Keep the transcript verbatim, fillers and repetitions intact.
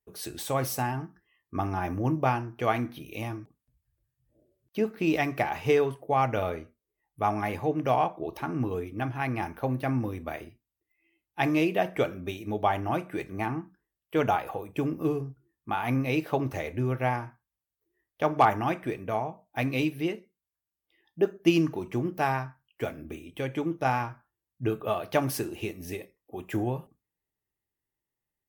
sự soi sáng mà Ngài muốn ban cho anh chị em. Trước khi anh cả Hale qua đời, vào ngày hôm đó của tháng mười năm hai nghìn không trăm mười bảy, anh ấy đã chuẩn bị một bài nói chuyện ngắn cho Đại hội Trung ương mà anh ấy không thể đưa ra. Trong bài nói chuyện đó, anh ấy viết: đức tin của chúng ta chuẩn bị cho chúng ta được ở trong sự hiện diện của Chúa.